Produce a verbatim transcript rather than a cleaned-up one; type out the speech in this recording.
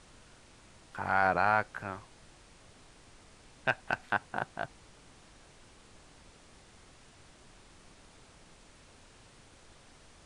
Caraca.